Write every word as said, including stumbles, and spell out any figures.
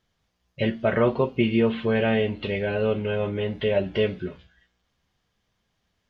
El párroco pidió fuera entregado nuevamente al templo.